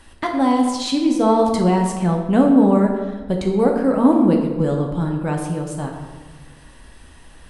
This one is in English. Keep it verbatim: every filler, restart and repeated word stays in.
At last she resolved to ask help no more, but to work her own wicked will upon Graciosa.